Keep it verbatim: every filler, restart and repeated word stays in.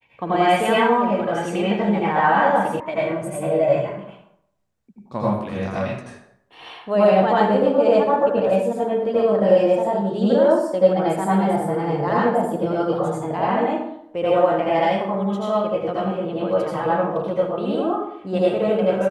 Como decíamos, el conocimiento es inacabado, así que tenemos que salir adelante. Completamente. Bueno, Juan, te tengo que dejar porque precisamente tengo que regresar a mis libros, tengo un examen la semana entrante, así que tengo que concentrarme. Pero bueno, te agradezco mucho que te tomes el tiempo de charlar un poquito conmigo y espero que